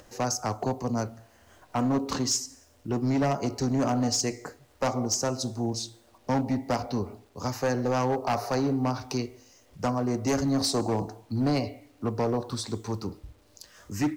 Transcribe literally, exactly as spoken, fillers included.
face à Copenhague. À notre triste, le Milan est tenu en échec par le Salzbourg, un but partout. Raphaël Leao a failli marquer dans les dernières secondes, mais le ballon touche le poteau.